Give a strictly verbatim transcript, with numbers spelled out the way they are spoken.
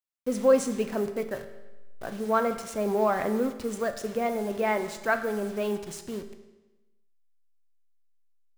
His voice had become thicker, but he wanted to say more and moved his lips again and again, struggling in vain to speak.